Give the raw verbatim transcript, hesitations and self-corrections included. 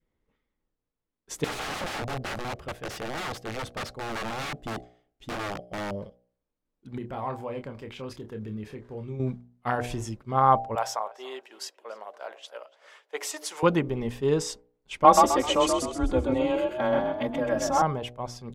c'était pas de devenir professionnel, c'était juste parce qu'on l'aimait, puis, puis on, on, mes parents le voyaient comme quelque chose qui était bénéfique pour nous, un, physiquement, pour la santé, puis aussi pour le mental, et cetera. Fait que si tu vois des bénéfices, je pense que c'est quelque chose qui peut devenir euh, intéressant, mais je pense que c'est une